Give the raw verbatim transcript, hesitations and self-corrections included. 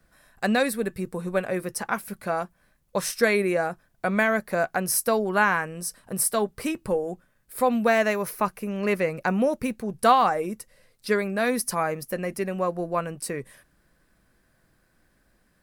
And those were the people who went over to Africa, Australia, America and stole lands and stole people from where they were fucking living. And more people died during those times than they did in World War One and Two.